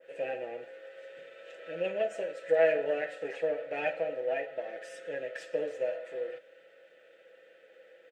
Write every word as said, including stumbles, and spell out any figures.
fan on. And then once it's dry, we'll actually throw it back on the light box and expose that for